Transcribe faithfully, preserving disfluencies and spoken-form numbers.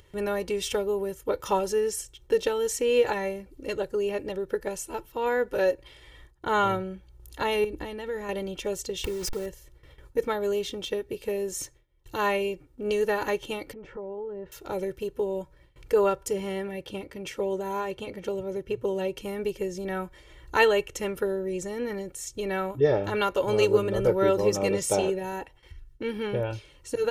Even though I do struggle with what causes the jealousy, I it luckily had never progressed that far, but um, I I never had any trust issues with with my relationship because I knew that I can't control if other people go up to him. I can't control that. I can't control if other people like him because, you know, I liked him for a reason, and it's, you know, yeah. I'm not the only well, woman in the world who's going to see that. Mm-hmm. Yeah. So